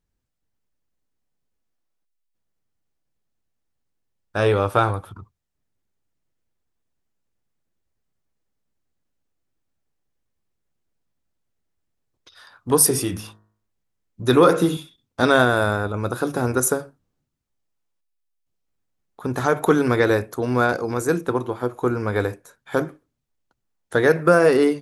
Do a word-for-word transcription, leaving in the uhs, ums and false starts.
ايوه فاهمك فاهم. بص يا سيدي، دلوقتي انا لما دخلت هندسه كنت حابب كل المجالات، وما, وما زلت برضو حابب كل المجالات. حلو. فجت بقى ايه